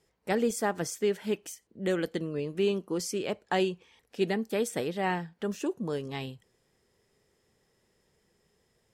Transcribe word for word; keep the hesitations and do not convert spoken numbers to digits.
Cả Lisa và Steve Hicks đều là tình nguyện viên của xê ép a khi đám cháy xảy ra trong suốt mười ngày.